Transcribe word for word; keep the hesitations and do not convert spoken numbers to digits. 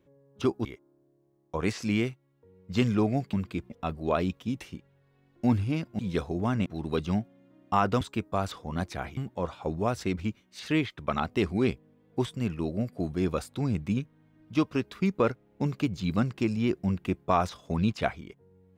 जो उठे, और इसलिए जिन लोगों की उनकी अगुवाई की थी उन्हें यहोवा ने पूर्वजों आदम के पास होना चाहिए और हव्वा से भी श्रेष्ठ बनाते हुए उसने लोगों को वे वस्तुएं दी जो पृथ्वी पर उनके जीवन के लिए उनके पास होनी चाहिए।